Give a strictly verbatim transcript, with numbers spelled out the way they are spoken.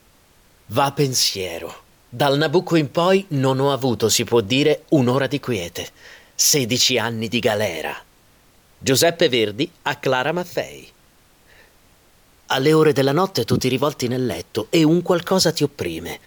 Va pensiero. Dal Nabucco in poi non ho avuto, si può dire, un'ora di quiete. Sedici anni di galera. Giuseppe Verdi a Clara Maffei. Alle ore della notte tu ti rivolti nel letto e un qualcosa ti opprime.